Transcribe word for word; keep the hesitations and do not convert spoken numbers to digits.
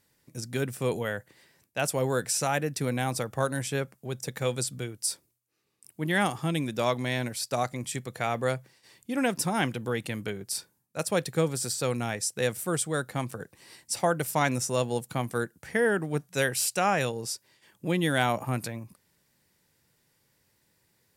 is good footwear. That's why we're excited to announce our partnership with Tecovas Boots. When you're out hunting the Dogman or stalking Chupacabra, you don't have time to break in boots. That's why Tecovas is so nice. They have first wear comfort. It's hard to find this level of comfort paired with their styles when you're out hunting.